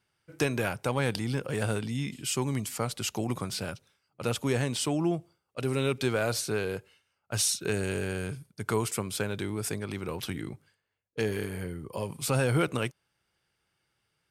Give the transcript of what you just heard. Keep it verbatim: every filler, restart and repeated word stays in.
Den der, der var jeg lille, og jeg havde lige sunget min første skolekoncert. Og der skulle jeg have en solo, og det var netop det vers, uh, as, uh, The Ghost from Xanadu, I think I'll leave it all to you. Uh, og så havde jeg hørt den rigtig.